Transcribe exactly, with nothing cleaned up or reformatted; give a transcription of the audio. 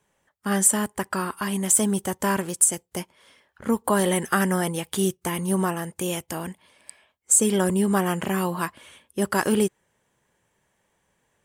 vaan saattakaa aina se, mitä tarvitsette, rukoillen, anoen ja kiittäen Jumalan tietoon. Silloin Jumalan rauha, joka ylittää